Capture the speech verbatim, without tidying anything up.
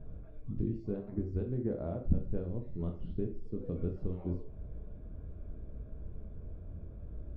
Durch seine gesellige Art hat Herr Hoffmann stets zur Verbesserung des